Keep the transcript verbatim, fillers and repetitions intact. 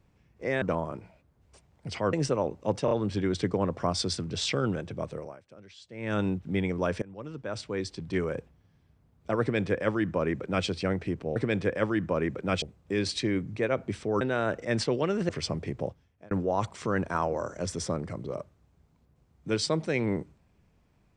and on. It's hard. Things that I'll, I'll tell them to do is to go on a process of discernment about their life, to understand the meaning of life. And one of the best ways to do it, I recommend to everybody, but not just young people, I recommend to everybody, but not just, is to get up before. And, uh, and so one of the things for some people, and walk for an hour as the sun comes up. There's something